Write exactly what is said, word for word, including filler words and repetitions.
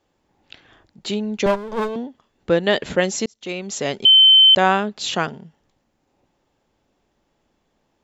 Jing Jun Hong, Bernard Francis James and Iskandar Shah